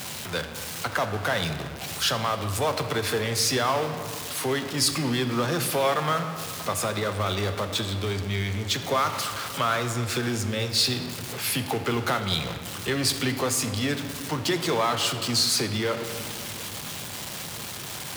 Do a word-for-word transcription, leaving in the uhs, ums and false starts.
acabou caindo. O chamado voto preferencial foi excluído da reforma, passaria a valer a partir de dois mil e vinte e quatro, mas infelizmente ficou pelo caminho. Eu explico a seguir por que que eu acho que isso seria